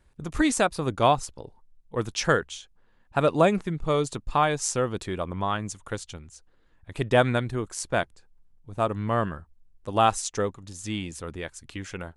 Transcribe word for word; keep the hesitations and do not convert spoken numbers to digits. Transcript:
The precepts of the Gospel, or the Church, have at length imposed a pious servitude on the minds of Christians, and condemned them to expect, without a murmur, the last stroke of disease or the executioner.